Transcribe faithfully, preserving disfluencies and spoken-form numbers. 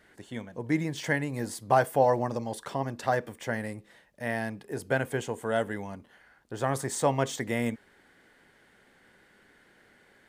the human. Obedience training is by far one of the most common type of training and is beneficial for everyone. There's honestly so much to gain.